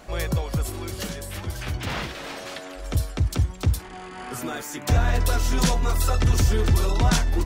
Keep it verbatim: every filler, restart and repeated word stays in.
Мы это уже слышали, слышали. Знай, всегда эта жиловна в саду жив была.